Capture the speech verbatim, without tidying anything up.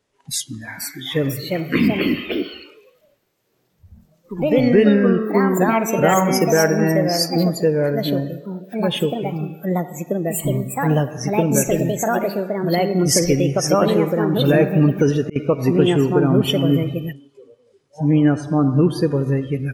بسم الله. बिल्कुल राम से बैठ जाएं, सुकून से बैठ जाएं, अल्लाह का जिक्र में बैठे, अल्लाह का जिक्र में बैठे, मलाइक मुंतज़िर मलाइक मुंतज़िर कब जिक्र शुरू करें, ज़मीन आसमान नूर से भर जाएगी।